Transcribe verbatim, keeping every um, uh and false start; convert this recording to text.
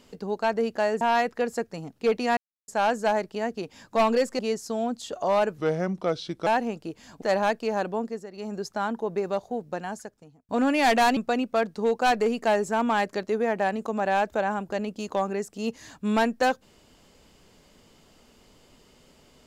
धोखाधड़ी का हिदायत कर सकते हैं। केटीआर ने साथ जाहिर किया कि कांग्रेस के ये सोच और वहम का शिकार हैं कि तरह के हरबों के जरिए हिंदुस्तान को बेवकूफ बना सकते हैं। उन्होंने अडानी कंपनी पर धोखाधड़ी का इल्जाम आयद करते हुए अडानी को मराहत फराहम करने की कांग्रेस की मंतक